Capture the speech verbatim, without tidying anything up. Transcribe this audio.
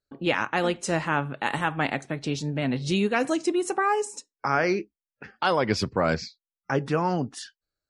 Yeah, I like to have have my expectations managed. Do you guys like to be surprised? I I like a surprise. I don't.